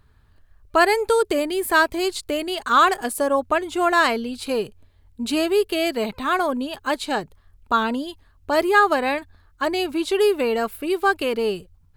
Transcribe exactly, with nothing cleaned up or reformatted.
પરંતુ તેની સાથે જ તેની આડઅસરો પણ જોડાયેલી છે, જેવી કે રહેઠાણોની અછત, પાણી, પર્યાવરણ અને વીજળી વેડફવી વગેરે.